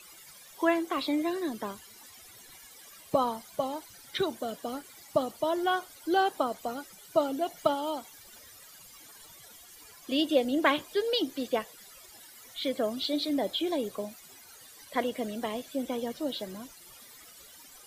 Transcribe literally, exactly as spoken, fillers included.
忽然大声嚷嚷道：“粑粑，臭粑粑，粑粑拉拉粑粑，粑了粑！”理解明白，遵命，陛下。侍从深深地鞠了一躬，他立刻明白现在要做什么。